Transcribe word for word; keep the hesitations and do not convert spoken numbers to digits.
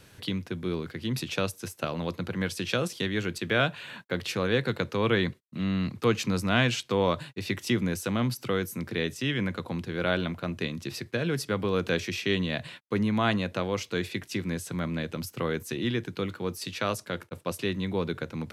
каким ты был и каким сейчас ты стал. Ну вот, например, сейчас я вижу тебя как человека, который м, точно знает, что эффективный эс эм эм строится на креативе, на каком-то виральном контенте. Всегда ли у тебя было это ощущение, понимание того, что эффективный эс эм эм на этом строится? Или ты только вот сейчас как-то в последние годы к этому